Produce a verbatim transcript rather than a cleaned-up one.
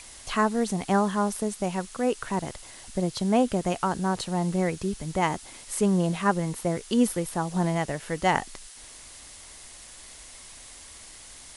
Taverns and alehouses, they have great credit, but at Jamaica they ought not to run very deep in debt, seeing the inhabitants there easily sell one another for debt.